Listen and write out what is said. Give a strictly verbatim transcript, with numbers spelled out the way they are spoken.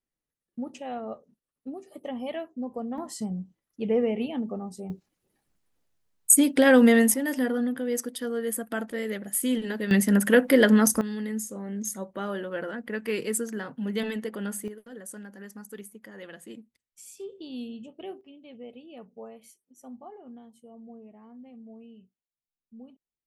Mucho- muchos extranjeros no conocen y deberían conocer. Sí, claro, me mencionas, la verdad nunca había escuchado de esa parte de Brasil, ¿no? Que mencionas. Creo que las más comunes son Sao Paulo, ¿verdad? Creo que eso es la mundialmente conocido, la zona tal vez más turística de Brasil. Sí, yo creo que debería, pues São Paulo es una ciudad muy grande, muy, muy